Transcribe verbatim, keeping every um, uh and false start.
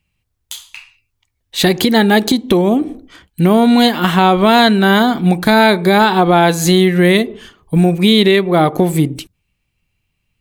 Shakira Nakito n'omwe aha baana mukaaga abazairwe omu bwire bwa covid.